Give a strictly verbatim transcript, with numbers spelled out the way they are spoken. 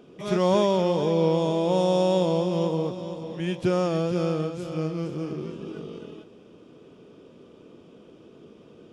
ترى